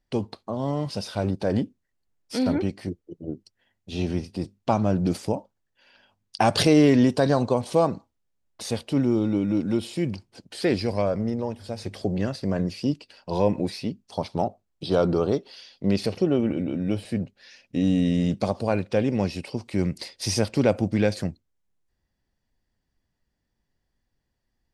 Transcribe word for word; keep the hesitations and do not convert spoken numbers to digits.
Top un, ça sera l'Italie. C'est un Mhm. pays que euh, j'ai visité pas mal de fois. Après, l'Italie, encore une fois, surtout le, le, le, le sud, tu sais, genre euh, Milan et tout ça, c'est trop bien, c'est magnifique. Rome aussi, franchement, j'ai adoré. Mais surtout le, le, le sud. Et par rapport à l'Italie, moi, je trouve que c'est surtout la population.